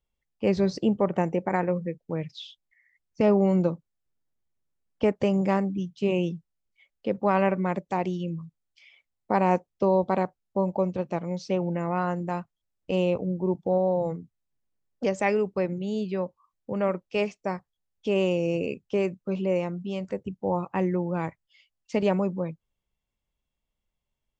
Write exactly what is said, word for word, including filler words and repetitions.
que eso es importante para los recuerdos. Segundo, que tengan D J, que puedan armar tarima para todo, para con- contratar, no sé, una banda, eh, un grupo, ya sea grupo de millo, una orquesta, que, que pues le dé ambiente tipo a- al lugar. Sería muy bueno.